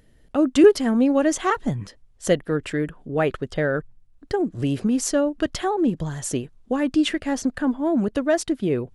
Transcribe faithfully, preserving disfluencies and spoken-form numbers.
"Oh, do tell me what has happened," said Gertrude, white with terror. "Don't leave me so, but tell me, Blasi, why Dietrich hasn't come home with the rest of you."